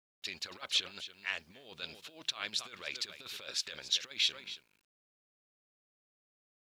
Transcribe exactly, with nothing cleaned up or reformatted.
interruption and more than four times the rate of the first demonstration.